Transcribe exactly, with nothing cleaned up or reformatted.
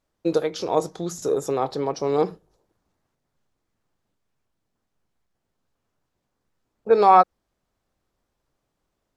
direkt schon aus der Puste ist, so nach dem Motto, ne? Genau,